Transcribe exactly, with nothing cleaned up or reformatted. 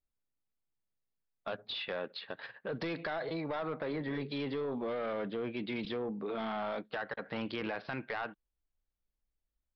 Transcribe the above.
अच्छा अच्छा। तो एक का एक बात बताइए, जो है कि ये जो अ, जो है कि जी जो अ, क्या कहते हैं कि लहसुन प्याज